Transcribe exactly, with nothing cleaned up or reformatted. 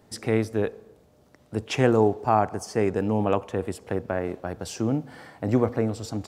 this case, the, the cello part, let's say, the normal octave is played by, by bassoon, and you were playing also some